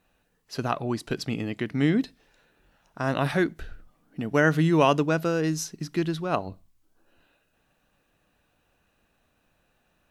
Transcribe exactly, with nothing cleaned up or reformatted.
So that always puts me in a good mood. And I hope, you know, wherever you are, the weather is, is good as well.